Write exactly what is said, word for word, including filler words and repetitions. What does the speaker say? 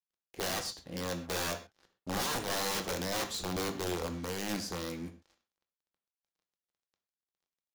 cast, and uh, we have an absolutely amazing